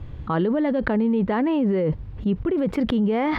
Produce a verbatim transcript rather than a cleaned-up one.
அலுவலக கணினி தானே இது, இப்படி வச்சிருக்கீங்க?